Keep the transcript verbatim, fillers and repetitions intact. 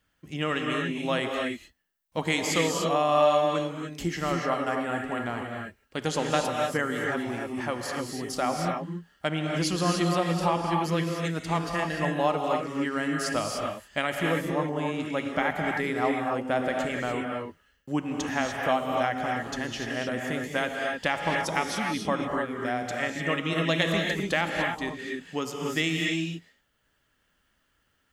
You know what I mean? Like, okay, so uh, when, when Kaytranada dropped ninety-nine point nine, like that's a that's a very heavily house influenced album. I mean, this was on it was on the top. It was like in the top ten in a lot of like year end stuff. And I feel like normally, like back in the day, an album like that that came out wouldn't have gotten that kind of attention, and I think that Daft Punk is absolutely part of bringing that. And you know what I mean? And like I think what Daft Punk did was they